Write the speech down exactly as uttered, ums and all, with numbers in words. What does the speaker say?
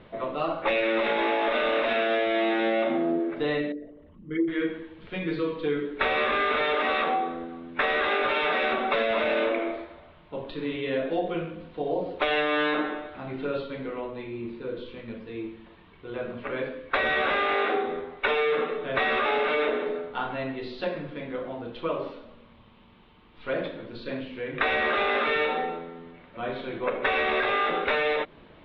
Got that? Then move your fingers up to up to the uh, open fourth, and your first finger on the third string of the eleventh fret, and then your second finger on the twelfth fret of the same string. Right, so you've got